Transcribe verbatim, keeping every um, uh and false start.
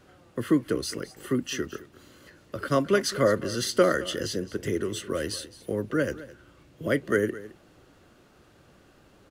or fructose, like fruit sugar. A complex carb is a starch, as in potatoes, rice, or bread. White bread